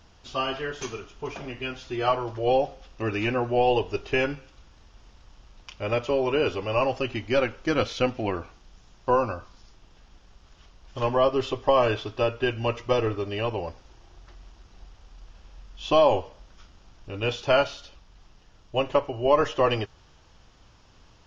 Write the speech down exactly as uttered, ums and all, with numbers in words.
side there so that it's pushing against the outer wall or the inner wall of the tin, and that's all it is. I mean, I don't think you get a get a simpler burner, and I'm rather surprised that that did much better than the other one. So in this test, one cup of water starting at